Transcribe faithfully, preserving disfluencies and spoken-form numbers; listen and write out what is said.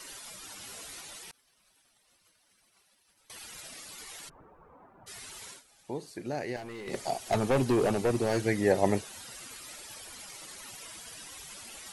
بص، لا يعني انا برضو انا برضو عايز اجي اعمل